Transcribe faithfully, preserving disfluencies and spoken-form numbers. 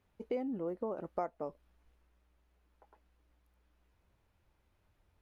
Pippin luego el parto.